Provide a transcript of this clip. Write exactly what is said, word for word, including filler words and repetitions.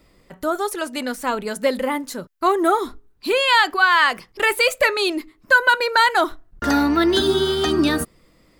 A todos los dinosaurios del rancho. ¡Oh, no! ¡Hiaguag! ¡Resiste, Min! ¡Toma mi mano! Como niños.